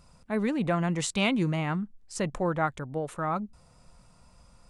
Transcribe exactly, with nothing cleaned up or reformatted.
"I really don't understand you, ma'am," said poor Doctor Bullfrog.